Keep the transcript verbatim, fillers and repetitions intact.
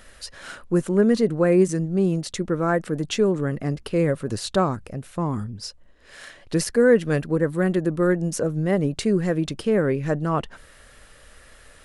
with limited ways and means to provide for the children and care for the stock and farms. Discouragement would have rendered the burdens of many too heavy to carry had not